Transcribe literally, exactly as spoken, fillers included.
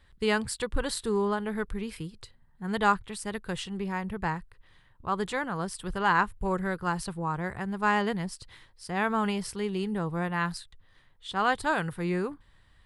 The youngster put a stool under her pretty feet, and the doctor set a cushion behind her back, while the journalist, with a laugh, poured her a glass of water, and the violinist ceremoniously leaned over and asked, "Shall I turn for you?"